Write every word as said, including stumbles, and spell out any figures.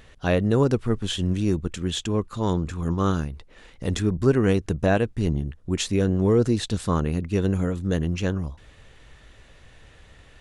I had no other purpose in view but to restore calm to her mind, and to obliterate the bad opinion which the unworthy Steffani had given her of men in general.